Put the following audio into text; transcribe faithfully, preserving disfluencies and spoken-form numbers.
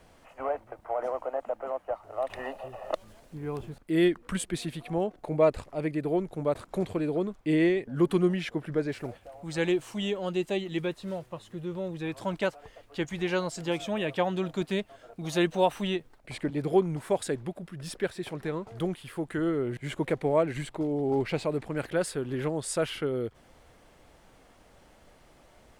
Sud-ouest pour aller reconnaître la pesantière, vingt-huit. Et plus spécifiquement, combattre avec des drones, combattre contre les drones et l'autonomie jusqu'au plus bas échelon. Vous allez fouiller en détail les bâtiments parce que devant vous avez trente-quatre qui appuient déjà dans cette direction, il y a quarante de l'autre côté, vous allez pouvoir fouiller. Puisque les drones nous forcent à être beaucoup plus dispersés sur le terrain, donc il faut que jusqu'au caporal, jusqu'au chasseur de première classe, les gens sachent